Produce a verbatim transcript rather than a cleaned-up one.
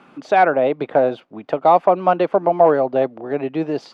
Saturday because we took off on Monday for Memorial Day. We're going to do this